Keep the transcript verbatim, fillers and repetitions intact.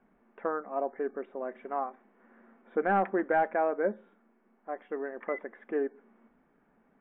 turn auto paper selection off. So now if we back out of this, actually we're going to press escape